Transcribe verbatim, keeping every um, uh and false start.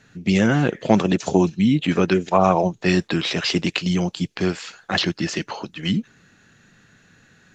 Bien, prendre les produits, tu vas devoir en fait chercher des clients qui peuvent acheter ces produits.